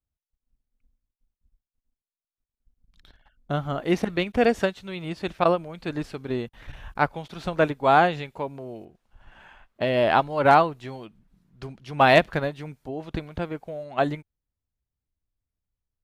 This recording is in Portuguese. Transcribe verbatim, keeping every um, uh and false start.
Aham. Esse é bem interessante no início, ele fala muito ali sobre a construção da linguagem, como é, a moral de, um- do- de uma época, né, de um povo, tem muito a ver com a